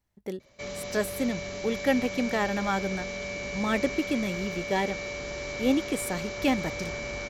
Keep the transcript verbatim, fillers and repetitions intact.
ത്തിൽ സ്ട്രെസ്സിനും ഉത്കണ്ഠയ്ക്കും കാരണമാകുന്ന മടുപ്പിക്കുന്ന ഈ വികാരം എനിക്ക് സഹിക്കാൻ പറ്റില്ല.